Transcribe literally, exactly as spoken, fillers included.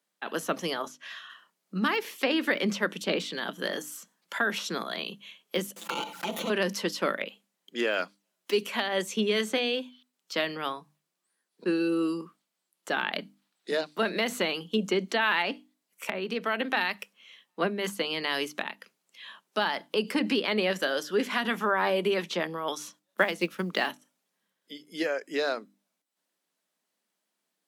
that was something else. My favorite interpretation of this, personally, is Odo Toturi. Yeah. Because he is a general who died. Yeah. Went missing. He did die. Kaede brought him back. Went missing, and now he's back. But it could be any of those. We've had a variety of generals rising from death. Yeah, yeah.